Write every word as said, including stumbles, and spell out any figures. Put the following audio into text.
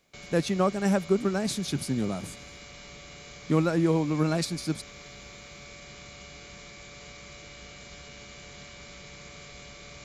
that you're not going to have good relationships in your life. Your, your relationships